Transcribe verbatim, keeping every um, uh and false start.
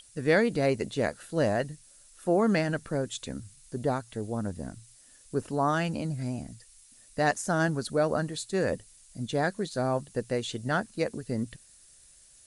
The very day that Jack fled, four men approached him, the doctor one of them, with line in hand. That sign was well understood, and Jack resolved that they should not get within